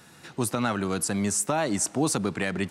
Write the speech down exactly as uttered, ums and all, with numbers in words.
Устанавливаются места и способы приобретения